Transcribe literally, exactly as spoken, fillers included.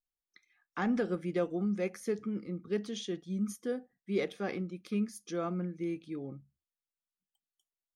Andere wiederum wechselten in britische Dienste, wie etwa in die King's German Legion.